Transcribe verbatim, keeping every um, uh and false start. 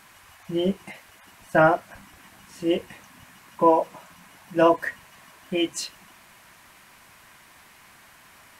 に、さん、し、ご、ろく、いち